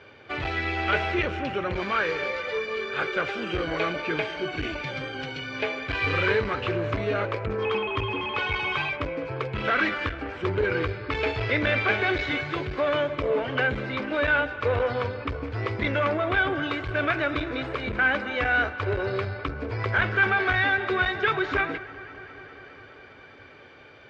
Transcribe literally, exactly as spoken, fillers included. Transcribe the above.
Asiyefuzwa na mamaye hatafuzwa na mwanamke mfupi. Rema Kiruvia, Tarik Zuberi. Nimepata mshituko kuona simu yako. Sindo wewe ulisemaga mimi si hadhi yako. Hata mama yangu ajabu shaka